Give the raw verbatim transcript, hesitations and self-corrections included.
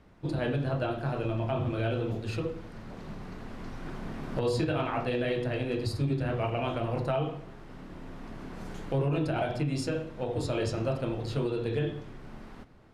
tahay mid hadda aan ka hadalno maqaamka magaalada Muqdisho oo sida aan cadeynay tahay inay dastuuri tahay baarlamaanka hortaal ururinta aragtidiisa oo ku saleysan dadka Muqdisho wada degan